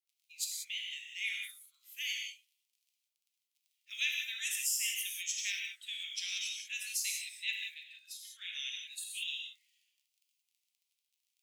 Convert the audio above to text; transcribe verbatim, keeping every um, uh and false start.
He's committed there for faith. However, there is a sense in which chapter two of Joshua doesn't seem significant to the storyline of this book.